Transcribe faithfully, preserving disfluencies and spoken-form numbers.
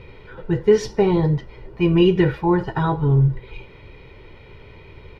With this band, they made their fourth album,